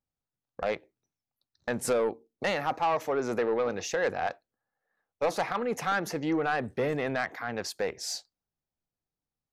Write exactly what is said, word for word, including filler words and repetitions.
right? And so, man, how powerful it is that they were willing to share that. But also, how many times have you and I been in that kind of space?